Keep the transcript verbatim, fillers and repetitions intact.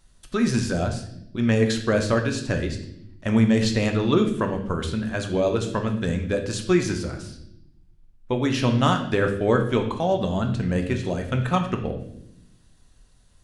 Pleases us, we may express our distaste, and we may stand aloof from a person as well as from a thing that displeases us. But we shall not therefore feel called on to make his life uncomfortable.